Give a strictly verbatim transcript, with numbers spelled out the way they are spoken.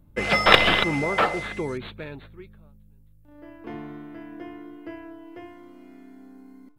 This remarkable story spans three continents.